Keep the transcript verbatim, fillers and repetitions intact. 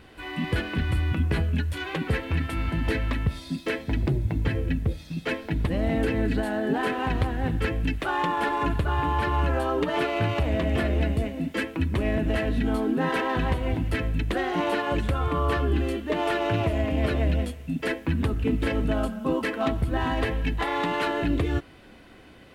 There is a life far, far away, where there's no night, there's only day. Look into the book of life and you